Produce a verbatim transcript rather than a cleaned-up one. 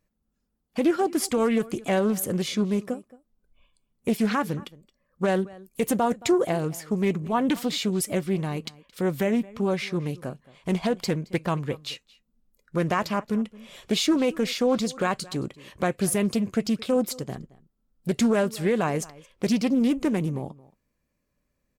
Have you heard the story of the elves and the shoemaker? If you haven't, well, it's about two elves who made wonderful shoes every night for a very poor shoemaker and helped him become rich. When that happened, the shoemaker showed his gratitude by presenting pretty clothes to them. The two elves realized that he didn't need them anymore.